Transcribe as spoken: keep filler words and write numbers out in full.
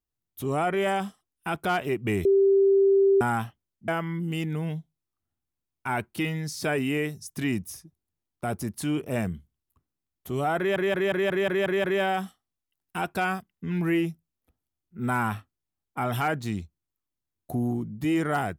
Tụgharịa aka ekpe na Bienvenue Akínsáyé Street, thirty-two M. Tụgharịa aka nri na Alhaji Kudirat